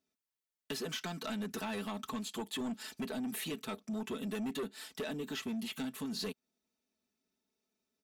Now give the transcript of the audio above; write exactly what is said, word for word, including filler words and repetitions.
Es entstand eine Dreiradkonstruktion mit einem Viertaktmotor in der Mitte, der eine Geschwindigkeit von sechzig